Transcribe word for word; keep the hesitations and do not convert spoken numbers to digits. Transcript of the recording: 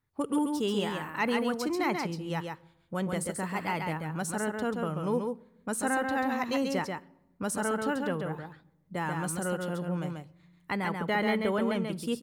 hudu ke yi a arewacin Najeriya, wanda suka hada da masarautar Borno, masarautar Hadeja, masarautar Daura da masarautar Gumel. Ana gudanar da wannan biki